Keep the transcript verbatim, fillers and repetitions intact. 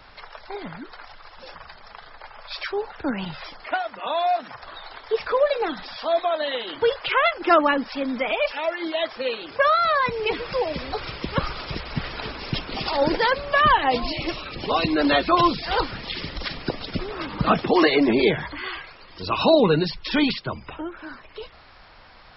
Oh, strawberries. Come on! He's calling us. Homily! We can't go out in this. Harrietty! Run! Oh, the mud! Mind the nettles. Oh. I'll pull it in here. There's a hole in this tree stump. Oh.